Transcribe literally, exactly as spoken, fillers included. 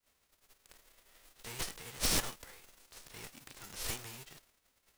Today is a day to celebrate. It's the day that you become the same age